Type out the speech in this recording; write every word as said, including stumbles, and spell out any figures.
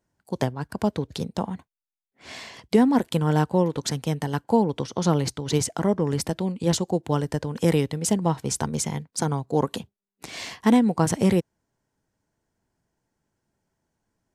kuten vaikkapa tutkintoon. Työmarkkinoilla ja koulutuksen kentällä koulutus osallistuu siis rodullistetun ja sukupuolitetun eriytymisen vahvistamiseen, sanoo Kurki. Hänen mukaansa eri